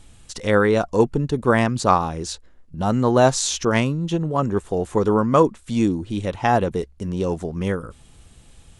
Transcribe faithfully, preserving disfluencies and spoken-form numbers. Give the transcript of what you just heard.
area opened to Graham's eyes, none the less strange and wonderful for the remote view he had had of it in the oval mirror.